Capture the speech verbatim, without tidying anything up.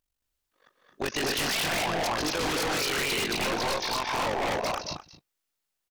With his giant horns, Pluto was created to be a world-powerful robot.